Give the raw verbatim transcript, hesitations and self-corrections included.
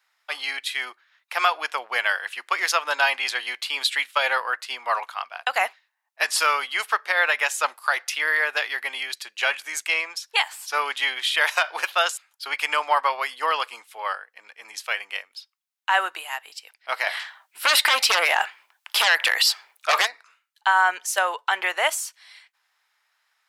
I want you to come out with a winner. If you put yourself in the nineties, are you Team Street Fighter or Team Mortal Kombat? Okay. And so you've prepared, I guess, some criteria that you're going to use to judge these games? Yes. So would you share that with us so we can know more about what you're looking for in, in these fighting games? I would be happy to. Okay. First criteria, characters. Okay. Um. So under this,